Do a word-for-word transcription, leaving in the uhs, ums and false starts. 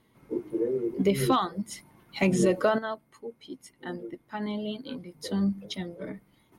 The font, hexagonal pulpit and the panelling in the tomb chamber